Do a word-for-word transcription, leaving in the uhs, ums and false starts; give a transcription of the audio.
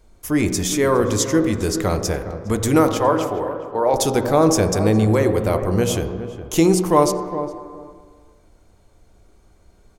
Free to share or distribute this content, but do not charge for it or alter the content in any way without permission. King's Cross